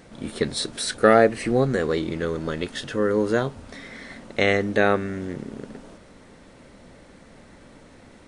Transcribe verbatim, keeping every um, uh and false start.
you can subscribe if you want, that way you know when my next tutorial is out. And um